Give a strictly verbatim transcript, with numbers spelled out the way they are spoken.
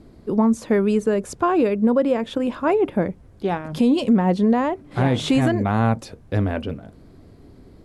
Once her visa expired, nobody actually hired her. Yeah. Can you imagine that? I She's cannot an, imagine that.